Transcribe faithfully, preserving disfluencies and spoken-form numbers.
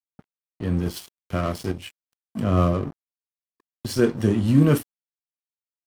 in this passage uh, is that the unif